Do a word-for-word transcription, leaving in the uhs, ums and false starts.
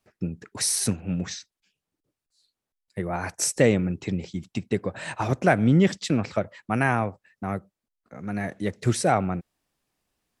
хотод өссөн хүмүүс. Айгу азтай юм тэрний хөвдөгдөггүй. А худлаа минийх чинь болохоор манай аав намайг манай яг төрсөн аав маань